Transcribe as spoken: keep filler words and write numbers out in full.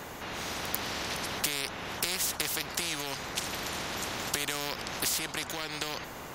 que es efectivo, pero siempre y cuando